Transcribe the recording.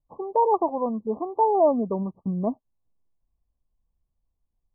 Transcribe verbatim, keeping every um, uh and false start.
큰 달아서 그런지 혼자 여행이 너무 좋네.